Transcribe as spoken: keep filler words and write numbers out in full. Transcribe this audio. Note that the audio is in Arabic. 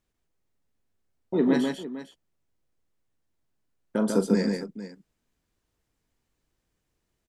طيب ماشي. خمسة اتنين.